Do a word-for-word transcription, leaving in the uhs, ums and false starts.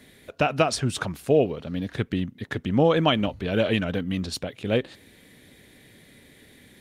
that that's who's come forward. I mean, it could be it could be more. It might not be. I don't, you know, I don't mean to speculate.